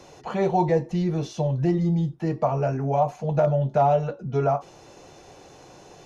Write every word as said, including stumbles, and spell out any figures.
Ces prérogatives sont délimitées par la loi fondamentale de la